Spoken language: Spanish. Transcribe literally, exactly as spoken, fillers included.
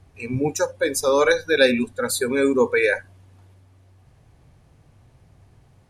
y muchos pensadores de la Ilustración europea.